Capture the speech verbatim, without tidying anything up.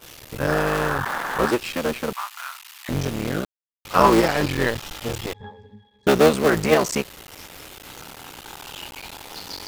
Uh, was it shit? I should have bought that. Engineer? Oh yeah, engineer. Okay. So those were D L C